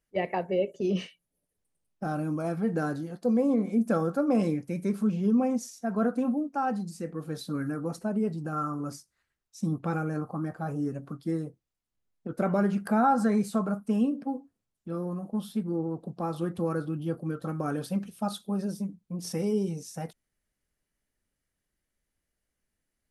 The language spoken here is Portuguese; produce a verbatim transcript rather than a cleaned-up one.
e acabei aqui. Caramba, é verdade. Eu também, então, eu também eu tentei fugir, mas agora eu tenho vontade de ser professor, né? Eu gostaria de dar aulas, sim, em paralelo com a minha carreira, porque eu trabalho de casa e sobra tempo, eu não consigo ocupar as oito horas do dia com o meu trabalho. Eu sempre faço coisas em, em seis, sete